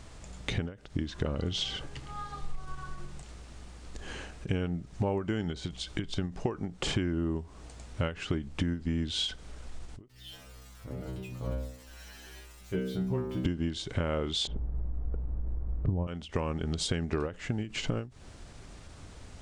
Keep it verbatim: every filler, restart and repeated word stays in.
connect these guys. And while we're doing this, it's it's important to actually do these. It's important to do these as lines drawn in the same direction each time.